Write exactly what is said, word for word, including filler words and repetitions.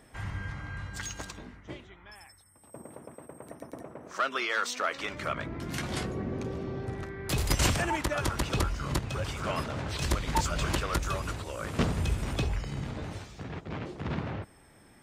Changing mags. Friendly airstrike incoming. Enemy down. Hunter killer drone ready on them. Winning this hunter killer drone deployed.